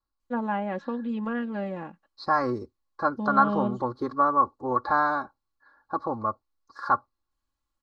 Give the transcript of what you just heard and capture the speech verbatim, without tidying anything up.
อะไรอะโชคดีมากเลยอะใช่ตอนเตอนนั้นผมออผมคิดว่าแบบโอ้ถ้าถ้าผมแบบขับ